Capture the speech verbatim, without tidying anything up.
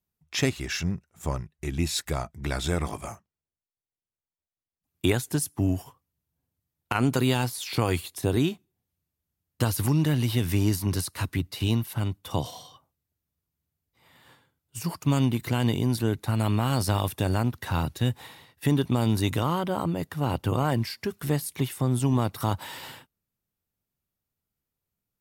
Tschechischen von Eliska Glaserowa. Erstes Buch Andreas Scheuchzeri, das wunderliche Wesen des Kapitän van Toch. Sucht man die kleine Insel Tanamasa auf der Landkarte, findet man sie gerade am Äquator, ein Stück westlich von Sumatra,